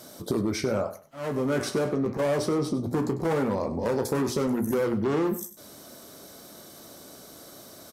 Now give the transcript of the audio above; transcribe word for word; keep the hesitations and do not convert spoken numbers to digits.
to the shaft. Now the next step in the process is to put the point on. Well, the first thing we've got to do